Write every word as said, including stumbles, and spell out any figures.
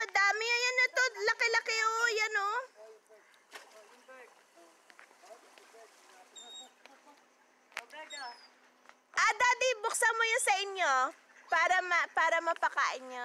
Dami, ayan na to. Laki-laki oh, yan oh. Ah, Daddy, buksan mo yun sa inyo para ma para mapakain nyo.